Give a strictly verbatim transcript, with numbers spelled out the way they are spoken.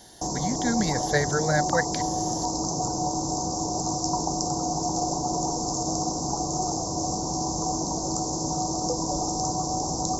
Will you do me a favor, Lampwick?